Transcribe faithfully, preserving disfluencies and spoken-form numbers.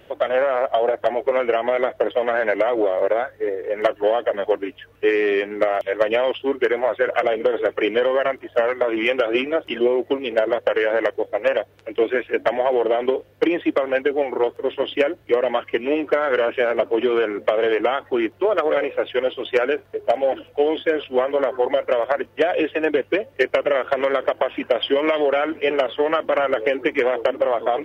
Costanera, ahora estamos con el drama de las personas en el agua, ¿verdad? Eh, en la cloaca, mejor dicho. Eh, en la, el Bañado Sur queremos hacer a la inversa. Primero garantizar las viviendas dignas y luego culminar las tareas de la Costanera. Entonces estamos abordando principalmente con rostro social y ahora más que nunca, gracias al apoyo del Padre Velasco y todas las organizaciones sociales, estamos consensuando la forma de trabajar. Ya S N B P está trabajando en la capacitación laboral en la zona para la gente que va a estar trabajando.